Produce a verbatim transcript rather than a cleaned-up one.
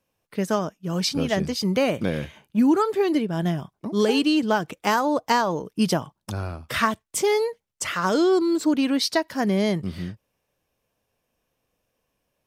그래서 여신이란 여신. 뜻인데 네. 이런 표현들이 많아요. Okay. Lady Luck, 엘 엘이죠. 아. 같은 자음 소리로 시작하는 mm-hmm.